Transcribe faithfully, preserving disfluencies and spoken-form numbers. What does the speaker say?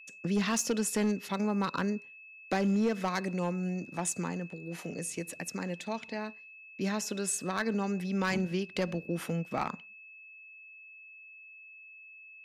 wie hast du das denn, fangen wir mal an, bei mir wahrgenommen, was meine Berufung ist jetzt als meine Tochter? Wie hast du das wahrgenommen, wie mein Weg der Berufung war?